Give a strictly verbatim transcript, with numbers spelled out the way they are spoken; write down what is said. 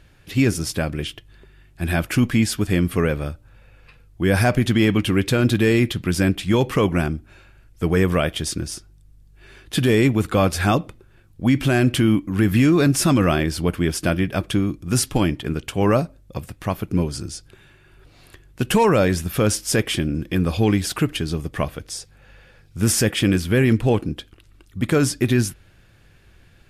He has established, and have true peace with him forever. We are happy to be able to return today to present your program, The Way of Righteousness. Today, with God's help, we plan to review and summarize what we have studied up to this point in the Torah of the prophet Moses. The Torah is the first section in the Holy Scriptures of the prophets. This section is very important because it is